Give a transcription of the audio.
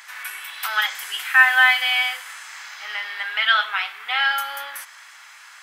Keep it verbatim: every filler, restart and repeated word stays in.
I want it to be highlighted, and then in the middle of my nose.